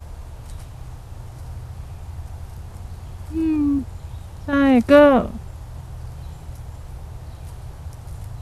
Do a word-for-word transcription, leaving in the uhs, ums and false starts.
อืม ใช่ ก็